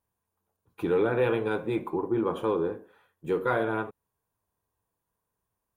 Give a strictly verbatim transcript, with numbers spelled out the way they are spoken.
Kirolariarengandik hurbil bazaude, jokaeran